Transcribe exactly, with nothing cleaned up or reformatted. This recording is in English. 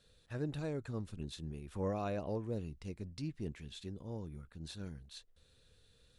Have entire confidence in me, for I already take a deep interest in all your concerns.